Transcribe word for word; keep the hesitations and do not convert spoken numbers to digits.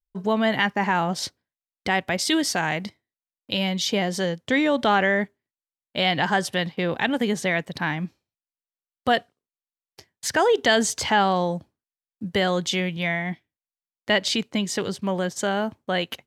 The woman at the house died by suicide, and she has a three-year-old daughter and a husband who I don't think is there at the time. But Scully does tell Bill Junior that she thinks it was Melissa. Like,